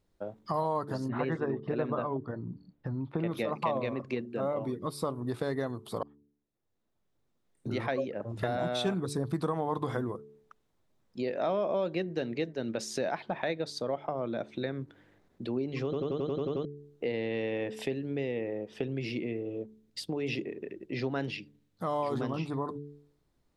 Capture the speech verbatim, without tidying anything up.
اه كان حاجة والسلاسل زي كده والكلام بقى، ده. وكان كان فيلم كان جا- بصراحة. كان جامد جدا اه اه. بيأثر فيها جامد بصراحة. دي اللي حقيقة هو ف كان أكشن بس كان فيه دراما برضه حلوة. ي- اه اه جدا جدا. بس احلى حاجة الصراحة لأفلام دوين جونسون، آه فيلم فيلم جي آه اسمه ايه، جي- جومانجي. اه جومانجي جومانجي برضه.